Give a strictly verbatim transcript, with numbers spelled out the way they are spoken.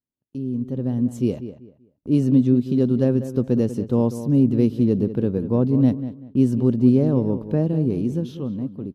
i intervencije. Između hiljadu devetsto pedeset osme i dve hiljade prve godine iz Burdijeovog pera je izašlo nekoliko